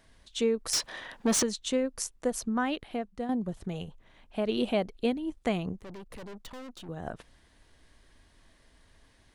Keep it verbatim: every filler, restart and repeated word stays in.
Jukes, Missus Jukes, this might have done with me, had he had anything that he could have told you of.